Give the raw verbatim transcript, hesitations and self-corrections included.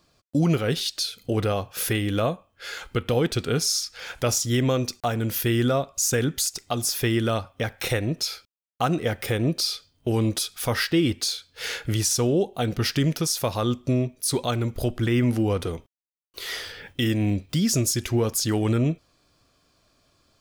Unrecht oder Fehler bedeutet es, dass jemand einen Fehler selbst als Fehler erkennt, anerkennt und versteht, wieso ein bestimmtes Verhalten zu einem Problem wurde. In diesen Situationen